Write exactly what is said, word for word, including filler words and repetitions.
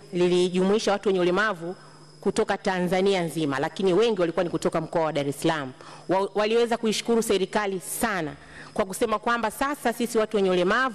lilijumuisha watu wenye ulemavu kutoka Tanzania nzima, lakini wengi walikuwa ni kutoka mkoa wa Dar es Salaam. Waliweza kuishukuru serikali sana kwa kusema kwamba sasa sisi watu wenye ulemavu